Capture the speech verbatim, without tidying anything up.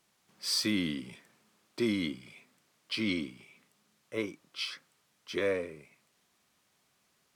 C, D, G, H, J.